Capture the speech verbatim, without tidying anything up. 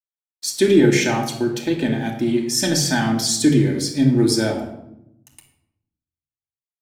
Studio shots were taken at the Cinesound Studios in Rozelle.